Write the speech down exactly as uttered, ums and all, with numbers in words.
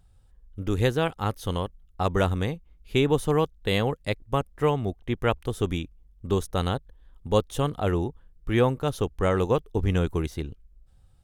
দুহেজাৰ আঠ চনত আব্ৰাহামে সেই বছৰত তেওঁৰ একমাত্ৰ মুক্তিপ্ৰাপ্ত ছবি দোস্তানাত বচ্চন আৰু প্ৰিয়ংকা চোপ্ৰাৰ লগত অভিনয় কৰিছিল।